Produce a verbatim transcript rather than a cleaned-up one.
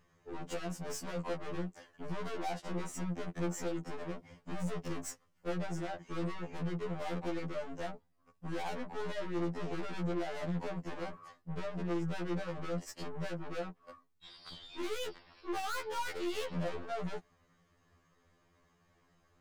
Chance miss ಮಾಡ್ಕೋಬಹುದು. Video last ಅಲ್ಲಿ simple tricks ಹೇಳ್ತಿದ್ದೀನಿ, ಈಸಿ ಟ್ರಿಕ್ಸ್, ಫೋಟೋಸ್ ನ ಹೇಗೆ ಎಡಿಟಿಂಗ್ ಮಾಡ್ಕೊಳ್ಳೋದು ಅಂತ. ಯಾರು ಕೂಡ ಈ ರೀತಿ ಹೇಳಿರೋದಿಲ್ಲ ಅನ್ಕೊಂತೀರೋ. Don't miss the video, don't skip the video.